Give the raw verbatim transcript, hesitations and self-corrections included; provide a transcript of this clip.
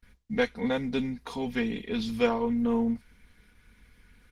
Bec-Lendon Cove is well known.